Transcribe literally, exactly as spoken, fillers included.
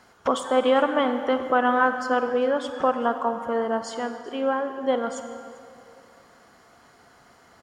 Posteriormente fueron absorbidos por la Confederación Tribal de los